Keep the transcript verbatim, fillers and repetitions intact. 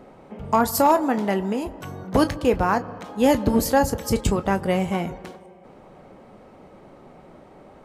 और सौर मंडल में बुध के बाद यह दूसरा सबसे छोटा ग्रह है।